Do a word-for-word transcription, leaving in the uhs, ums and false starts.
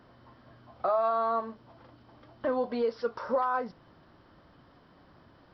Um, it will be a surprise